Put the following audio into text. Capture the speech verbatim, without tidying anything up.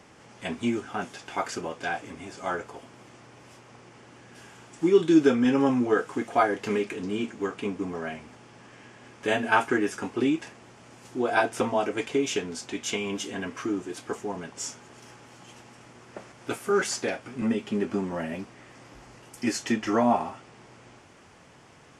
And Hugh Hunt talks about that in his article. We'll do the minimum work required to make a neat working boomerang. Then after it is complete, we'll add some modifications to change and improve its performance. The first step in making the boomerang is to draw